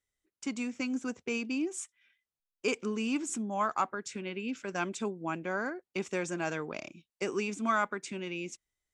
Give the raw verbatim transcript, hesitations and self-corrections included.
to do things with babies, it leaves more opportunity for them to wonder if there's another way. It leaves more opportunities